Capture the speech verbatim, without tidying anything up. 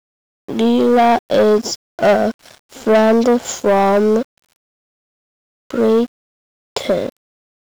Lila is a friend from Britain.